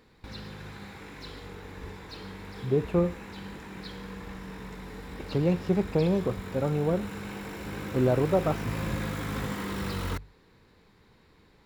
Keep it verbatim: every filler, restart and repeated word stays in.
De hecho, es que habían jefes que a mí me costaron igual en la ruta pasa.